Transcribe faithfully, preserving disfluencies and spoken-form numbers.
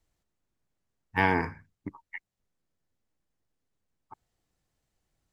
À,